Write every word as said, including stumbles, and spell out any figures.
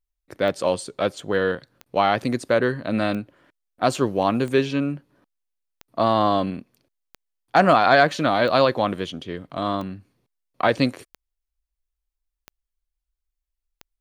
that's also that's where why I think it's better. And then as for WandaVision, um, I don't know. I actually no, I, I like WandaVision too. Um, I think